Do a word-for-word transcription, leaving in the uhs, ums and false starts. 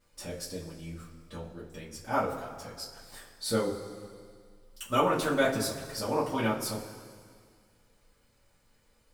text and when you don't rip things out of context. So, but I want to turn back to something because I want to point out something.